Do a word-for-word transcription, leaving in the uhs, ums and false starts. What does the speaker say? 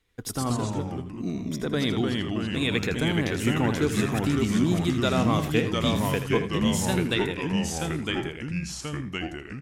C'était bien beau. Mais avec le temps, ce compte-là vous a coûté des milliers de dollars en frais, et il ne fait pas une scène d'intérêt.